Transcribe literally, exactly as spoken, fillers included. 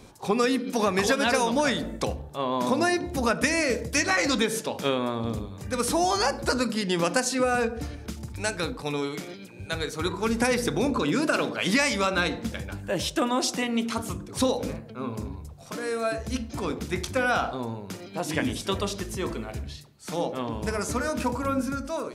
この一歩がめちゃめちゃ重いと、この一歩が 出, 出ないのですと。でもそうなった時に私はなんかこのなんかそれここに対して文句を言うだろうか、いや言わないみたいな。だから人の視点に立つってことですね。そう、うん、これは一個できたら、うん、確かに人として強くなれるし。そう、うん、だからそれを極論にすると